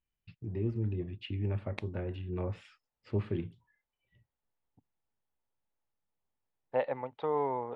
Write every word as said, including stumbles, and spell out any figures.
Deus me livre, tive na faculdade, nossa, sofri. É, é muito.